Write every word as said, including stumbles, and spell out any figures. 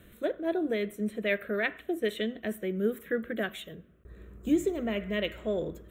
Flip metal lids into their correct position as they move through production. Using a magnetic hold,